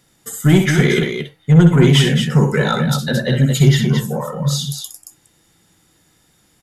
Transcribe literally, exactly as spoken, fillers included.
free trade, immigration programs, and education reforms.